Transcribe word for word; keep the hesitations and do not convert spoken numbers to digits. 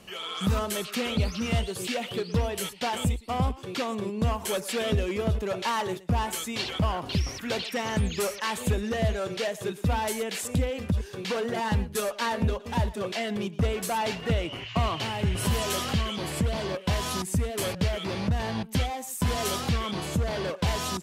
No me tengas miedo si es que voy despacio, oh, con un ojo al suelo y otro al espacio, oh, flotando, acelero desde el fire escape, volando a lo alto en mi day by day, oh. Hay un cielo como cielo, es un cielo de diamantes, cielo como suelo, es un